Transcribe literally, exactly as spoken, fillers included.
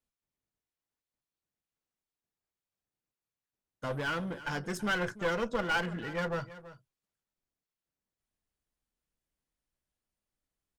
طب يا عم هتسمع الاختيارات ولا عارف الإجابة؟